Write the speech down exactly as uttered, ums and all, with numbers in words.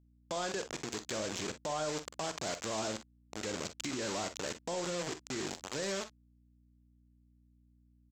find it, we can just go and get a file with iCloud Drive and go to my Studio Live Today folder, which is there.